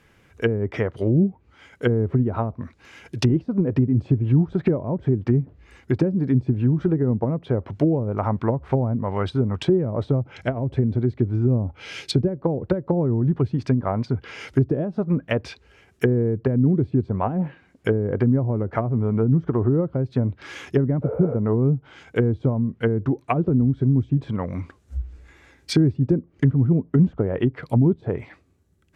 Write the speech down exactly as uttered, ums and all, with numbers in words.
øh, kan jeg bruge, øh, fordi jeg har den. Det er ikke sådan, at det er et interview, så skal jeg jo aftale det. Hvis det er sådan et interview, så lægger jeg jo en båndoptager på bordet, eller har en blog foran mig, hvor jeg sidder og noterer, og så er aftalen, så det skal videre. Så der går, der går jo lige præcis den grænse. Hvis det er sådan, at øh, der er nogen, der siger til mig, øh, af dem, jeg holder kaffe med, med, nu skal du høre, Christian, jeg vil gerne fortælle dig noget, øh, som øh, du aldrig nogensinde må sige til nogen. Så vil jeg sige, den information ønsker jeg ikke at modtage.